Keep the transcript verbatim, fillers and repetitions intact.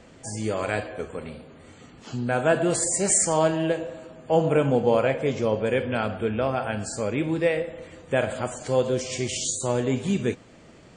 زیارت بکنید. نود و سه سال عمر مبارک جابر ابن عبدالله انصاری بوده. در هفتاد و شش سالگی به